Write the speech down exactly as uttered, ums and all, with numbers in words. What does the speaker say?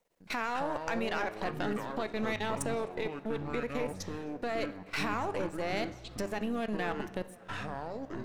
how, I mean, I have headphones plugged in right now, so it would be the case, but how is it, does anyone know if it's